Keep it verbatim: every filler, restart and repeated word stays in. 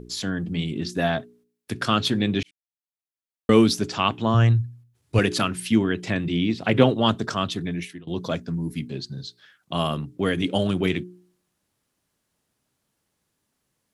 concerned me is that the concert industry grows the top line, but it's on fewer attendees. I don't want the concert industry to look like the movie business, um, where the only way to